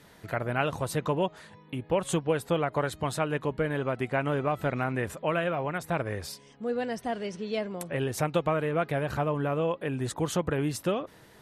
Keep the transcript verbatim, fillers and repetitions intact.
el cardenal José Cobo y, por supuesto, la corresponsal de COPE en el Vaticano, Eva Fernández. Hola, Eva, buenas tardes. Muy buenas tardes, Guillermo. El Santo Padre, Eva, que ha dejado a un lado el discurso previsto